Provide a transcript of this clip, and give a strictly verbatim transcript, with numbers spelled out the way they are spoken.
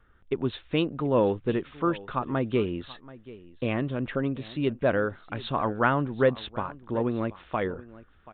It was faint glow that at first caught my gaze, and, on turning to see it better, I saw a round red spot glowing like fire.